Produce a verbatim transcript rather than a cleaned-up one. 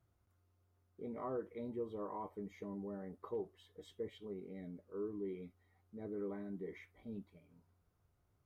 In art, angels are often shown wearing copes, especially in early Netherlandish painting.